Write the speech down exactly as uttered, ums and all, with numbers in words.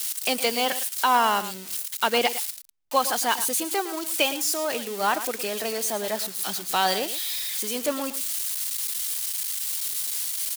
en tener, um, a ver, cosas. O sea, se siente muy tenso el lugar porque él regresa a ver a su, a su padre. Se siente muy